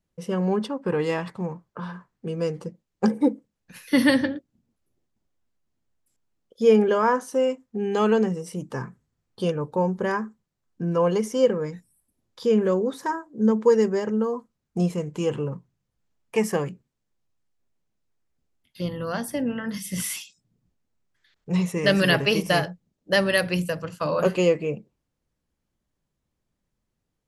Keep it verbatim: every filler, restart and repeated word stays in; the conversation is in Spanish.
Decían mucho, pero ya es como, ah, mi mente. Quien lo hace no lo necesita. Quien lo compra no le sirve. Quien lo usa no puede verlo ni sentirlo. ¿Qué soy? Quien lo hace no lo necesita. Ese es Dame súper una difícil. pista, dame una pista, por favor. Ok, ok.